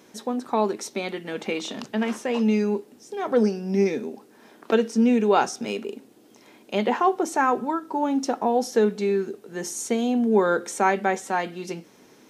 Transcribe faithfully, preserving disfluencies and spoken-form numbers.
This one's called Expanded Notation, and I say new, it's not really new, but it's new to us maybe. And to help us out, we're going to also do the same work side by side using